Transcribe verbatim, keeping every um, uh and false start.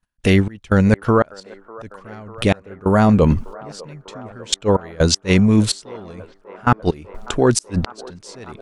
They returned the caress. The crowd gathered around them, listening to her story as they moved slowly, happily, towards the distant city.